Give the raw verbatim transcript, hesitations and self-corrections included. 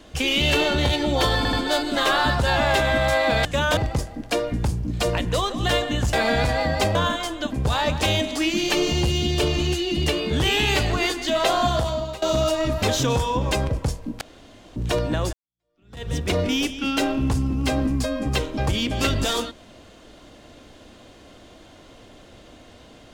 killing one another. God, I don't like this hurt. Mind of why can't we live with joy for sure? Now let's be people. People don't